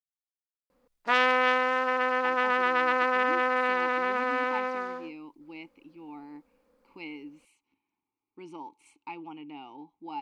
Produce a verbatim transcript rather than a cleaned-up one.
With your quiz results, I want to know what